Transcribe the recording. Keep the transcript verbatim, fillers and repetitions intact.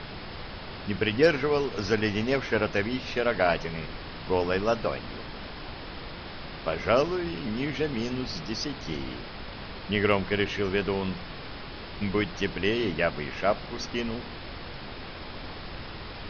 не придерживал заледеневшее ротовище рогатины голой ладонью. «Пожалуй, ниже минус десяти», — негромко решил ведун. «Будь теплее, я бы и шапку скинул».